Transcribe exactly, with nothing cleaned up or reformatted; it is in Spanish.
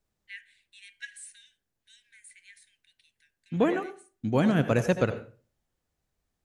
Y de paso, vos me enseñás un poquito. ¿Cómo Bueno, querés? bueno, me parece perfecto.